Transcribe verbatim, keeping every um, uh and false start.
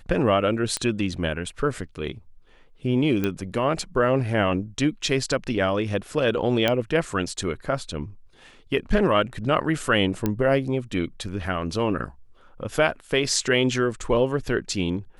Penrod understood these matters perfectly. He knew that the gaunt brown hound Duke chased up the alley had fled only out of deference to a custom. Yet Penrod could not refrain from bragging of Duke to the hound's owner. A fat-faced stranger of twelve or thirteen,